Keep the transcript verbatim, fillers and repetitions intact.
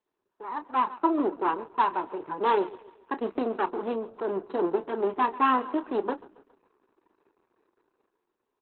đã và không mù quáng xa vào hội thảo này. Các thí sinh và phụ huynh cần chuẩn bị tâm lý ra sao trước khi bước